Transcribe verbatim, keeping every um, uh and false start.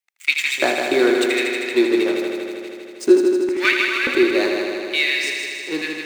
Features back here to new videos. So this is what you do again is